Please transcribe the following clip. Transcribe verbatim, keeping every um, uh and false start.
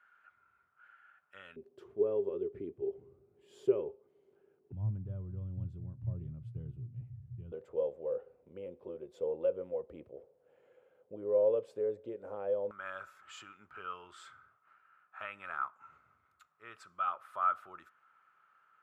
and twelve other people. So, Mom and Dad were the only ones that weren't partying upstairs with me. The other twelve were, me included, so eleven more people. We were all upstairs getting high on meth, shooting pills, hanging out. It's about five forty.